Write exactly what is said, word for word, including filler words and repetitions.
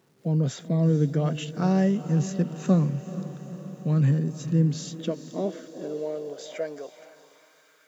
One was found with a gouged eye and slipped tongue. One had its limbs chopped off and one was strangled.